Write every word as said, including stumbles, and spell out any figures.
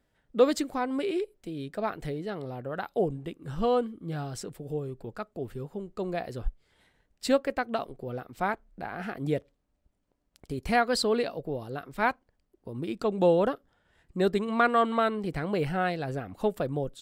Đối với chứng khoán Mỹ thì các bạn thấy rằng là nó đã ổn định hơn nhờ sự phục hồi của các cổ phiếu không công nghệ rồi. Trước cái tác động của lạm phát đã hạ nhiệt thì theo cái số liệu của lạm phát của Mỹ công bố đó, nếu tính month on month thì tháng mười hai là giảm không phẩy một